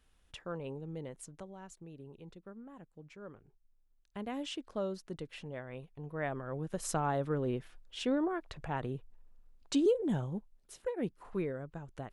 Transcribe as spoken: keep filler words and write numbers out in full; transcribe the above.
turning the minutes of the last meeting into grammatical German. And as she closed the dictionary and grammar with a sigh of relief, she remarked to Patty, "Do you know, it's very queer about that